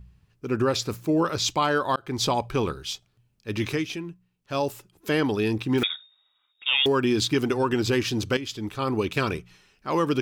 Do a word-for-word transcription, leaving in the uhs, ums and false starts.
that address the four Aspire Arkansas pillars: education, health, family, and community. Authority is given to organizations based in Conway County. However, the